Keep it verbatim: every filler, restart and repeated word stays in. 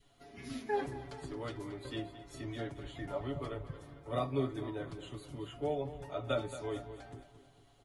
Сегодня мы всей семьей пришли на выборы в родную для меня Клишевскую школу, отдали свой